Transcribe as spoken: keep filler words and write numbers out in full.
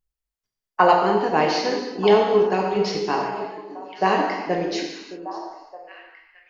A la planta baixa hi ha el portal principal, d'arc de mig punt.